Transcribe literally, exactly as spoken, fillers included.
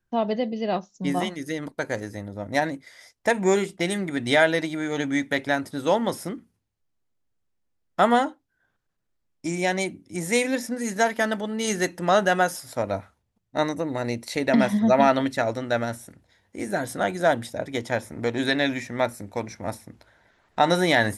Hitap edebilir İzleyin aslında. izleyin, mutlaka izleyin o zaman. Yani tabii böyle dediğim gibi diğerleri gibi öyle büyük beklentiniz olmasın. Ama yani izleyebilirsiniz. İzlerken de bunu niye izlettin bana demezsin sonra. Anladın mı? Hani şey demezsin. Zamanımı çaldın demezsin. İzlersin, ha güzelmişler, geçersin. Böyle üzerine düşünmezsin, konuşmazsın. Anladın yani